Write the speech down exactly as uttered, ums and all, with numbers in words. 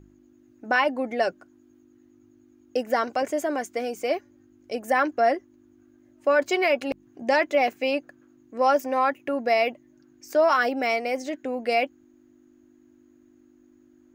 Bye good luck. Example से समझते हैं इसे। Example, fortunately the traffic was not to bad so I managed to get